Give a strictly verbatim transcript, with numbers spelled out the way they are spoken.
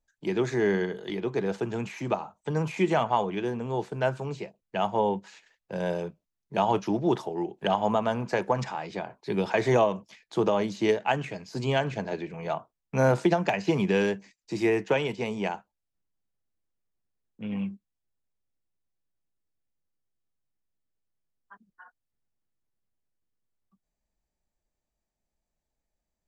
也都是也都给它分成区吧，分成区这样的话，我觉得能够分担风险，然后呃，然后逐步投入，然后慢慢再观察一下，这个还是要做到一些安全，资金安全才最重要。那非常感谢你的这些专业建议啊。嗯。